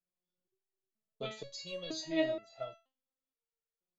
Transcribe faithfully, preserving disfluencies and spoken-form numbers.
But Fatima's hands held